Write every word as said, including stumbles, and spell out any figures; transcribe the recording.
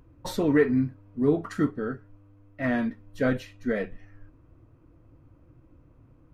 Also written Rogue Trooper and Judge Dredd.